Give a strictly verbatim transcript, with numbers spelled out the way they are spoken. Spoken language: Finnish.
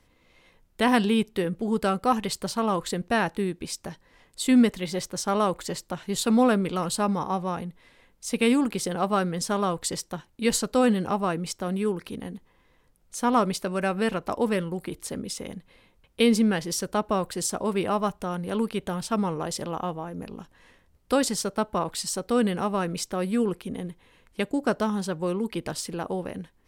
Tähän liittyen puhutaan kahdesta salauksen päätyypistä, symmetrisestä salauksesta, jossa molemmilla on sama avain, sekä julkisen avaimen salauksesta, jossa toinen avaimista on julkinen. Salaamista voidaan verrata oven lukitsemiseen. Ensimmäisessä tapauksessa ovi avataan ja lukitaan samanlaisella avaimella. Toisessa tapauksessa toinen avaimista on julkinen ja kuka tahansa voi lukita sillä oven.